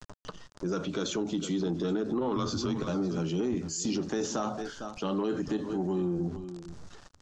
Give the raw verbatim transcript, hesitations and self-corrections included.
des applications qui utilisent Internet. Non, là, ce serait quand même exagéré. Si je fais ça, j'en aurais peut-être pour... Euh,